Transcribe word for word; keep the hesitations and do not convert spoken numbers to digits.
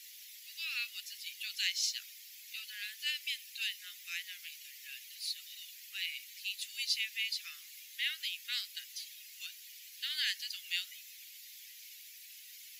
不过啊，我自己就在想，有的人在面对 non-binary 的人的时候，会提出一些非常没有礼貌的提问。当然，这种没有礼